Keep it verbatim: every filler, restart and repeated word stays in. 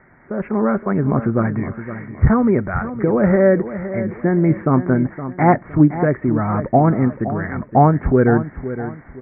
professional wrestling as much as I do. Tell me about it. Go ahead and send me something at Sweet Sexy Rob on Instagram, on Twitter.